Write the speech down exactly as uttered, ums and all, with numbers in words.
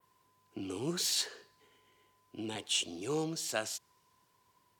Ну-с, начнем со...